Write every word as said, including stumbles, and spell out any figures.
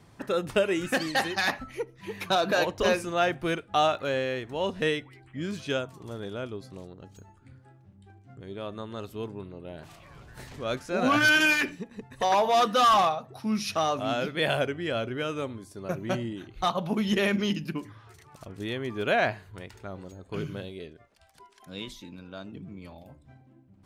Da reisimizi. Auto Sniper, a, e, Wallhack, yüz can. Lan helal olsun amına koyayım. Böyle adamlar zor bulunur ha. Baksana. Havada kuş abi. Harbi harbi harbi adam mısın harbi. Ha bu yemiydi. Abi yemiydi he. Reklamına koymaya geldim. Ay sinirlendim ya.